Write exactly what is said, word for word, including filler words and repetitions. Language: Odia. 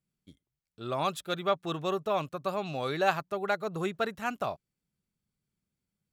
ଲଞ୍ଚ୍ କରିବା ପୂର୍ବରୁ ତ ଅନ୍ତତଃ ମଇଳା ହାତଗୁଡ଼ାକ ଧୋଇ ପାରିଥାନ୍ତ ।